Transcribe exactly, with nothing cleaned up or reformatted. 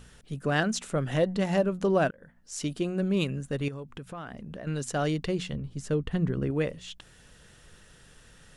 He glanced from head to head of the letter, seeking the means that he hoped to find, and the salutation he so tenderly wished.